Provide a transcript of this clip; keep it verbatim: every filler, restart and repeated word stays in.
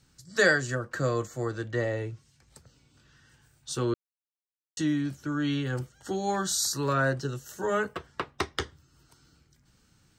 There's your code for the day. So two, three, and four, slide to the front.